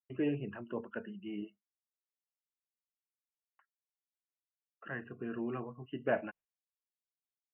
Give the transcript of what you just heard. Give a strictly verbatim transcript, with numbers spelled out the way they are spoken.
ก็ยังเห็นทำตัวปกติดีใครจะไปรู้เราว่าเขาคิดแบบนั้น